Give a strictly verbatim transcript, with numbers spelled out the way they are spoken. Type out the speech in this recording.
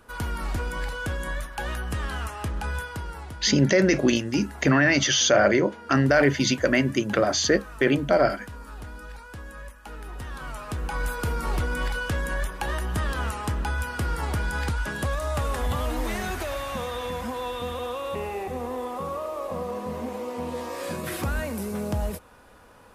Si intende quindi che non è necessario andare fisicamente in classe per imparare.